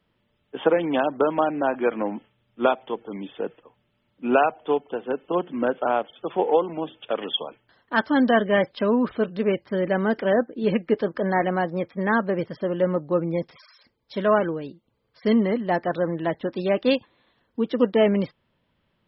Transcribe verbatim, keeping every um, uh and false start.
እስረኛ በማናገር ነው ላፕቶፕ የሚሰጠው። ላፕቶፕ ተሰጥቶት መጽሐፍ ጽፎ ኦልሞስት ጨርሷል። አቶ አንዳርጋቸው ፍርድ ቤት ለመቅረብ የህግ ጥብቅና ለማግኘትና በቤተሰብ ለመጎብኘት ችለዋል ወይ ስንል ላቀረብንላቸው ጥያቄ ውጭ ጉዳይ ሚኒስትር